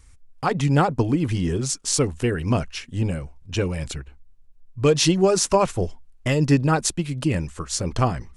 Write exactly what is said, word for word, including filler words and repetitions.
"I do not believe he is so very much, you know," Joe answered. But she was thoughtful and did not speak again for some time.